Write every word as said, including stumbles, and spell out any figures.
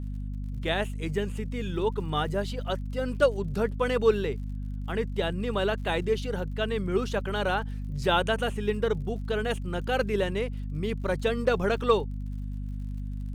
Gas एजन्सीतील लोक माझ्याशी अत्यंत उद्धटपणे बोलले आणि त्यांनी मला कायदेशीर हक्काने मिळू शकणारा जादाचा सिलिंडर बुक करण्यास नकार दिल्याने मी प्रचंड भडकलो.